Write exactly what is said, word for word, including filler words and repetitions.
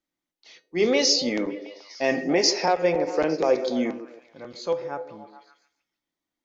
We miss you and miss having a friend like you, and I'm so happy.